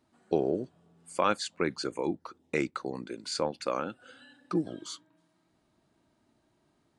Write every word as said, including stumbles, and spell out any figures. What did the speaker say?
All, five sprigs of oak acorned in saltire, gules.